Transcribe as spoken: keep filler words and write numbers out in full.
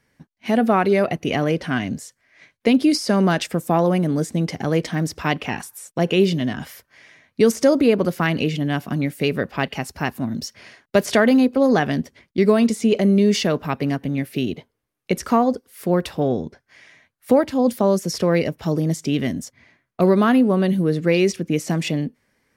head of audio at the L A Times. Thank you so much for following and listening to L A Times podcasts, like Asian Enough. You'll still be able to find Asian Enough on your favorite podcast platforms, but starting April eleventh, you're going to see a new show popping up in your feed. It's called Foretold. Foretold follows the story of Paulina Stevens, a Romani woman who was raised with the assumption